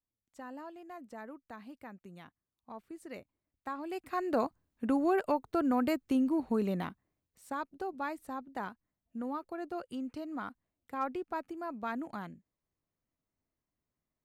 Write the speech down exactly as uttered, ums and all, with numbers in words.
ᱪᱟᱞᱟᱣ ᱞᱮᱱᱟ ᱡᱟᱹᱨᱩᱲ ᱛᱟᱦᱮᱸ ᱠᱟᱱ ᱛᱤᱧᱟᱹ ᱚᱯᱷᱤᱥ ᱨᱮ ᱛᱟᱦᱚᱞᱮ ᱠᱷᱟᱱ ᱫᱚ ᱨᱩᱣᱟᱹᱲ ᱚᱠᱛᱚ ᱱᱚᱸᱰᱮ ᱛᱤᱸᱜᱩ ᱦᱩᱭ ᱞᱮᱱᱟ ᱥᱟᱵ ᱫᱚ ᱵᱟᱭ ᱥᱟᱵ ᱫᱟ ᱱᱚᱣᱟ ᱠᱚᱨᱮ ᱫᱚ ᱤᱧ ᱴᱷᱮᱱ ᱢᱟ ᱠᱟᱣᱰᱤ ᱯᱟᱹᱛᱤ ᱢᱟ ᱵᱟᱹᱱᱩᱜ ᱟᱱ᱾